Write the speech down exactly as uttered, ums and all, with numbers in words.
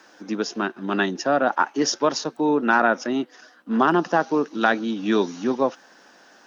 दिवसमा मनाइन्छ र यस वर्षको नारा चाहिँ मानवताको लागि योग योग अफ